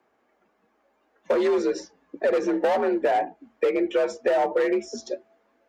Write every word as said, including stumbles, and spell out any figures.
For users, it is important that they can trust their operating system.